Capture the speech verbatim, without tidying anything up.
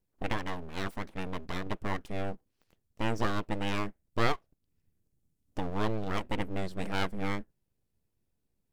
We don't know if it's going to be down to Pro two. Things are up in the air. But the one little bit of news we have here